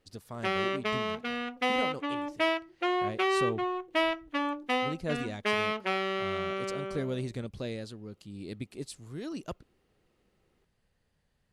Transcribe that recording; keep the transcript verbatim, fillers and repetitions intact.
is defined by what we do not know. We don't know anything, right? So Malik has the accident. Uh, it's unclear whether he's going to play as a rookie. It be- it's really up